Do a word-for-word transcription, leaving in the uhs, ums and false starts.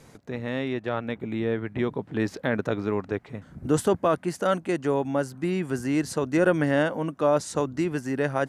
करते हैं ये जानने के लिए वीडियो को प्लीज़ एंड तक ज़रूर देखें। दोस्तों, पाकिस्तान के जो मजहबी वज़ीर सऊदी अरब में हैं, उनका सऊदी वज़ीर हज